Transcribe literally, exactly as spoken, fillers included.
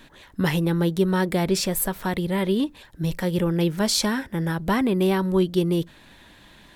Mahenya maingĩ ma ngari cia Safari Rally mekagĩrwo Naivasha na namba nene ya mũingĩ nĩ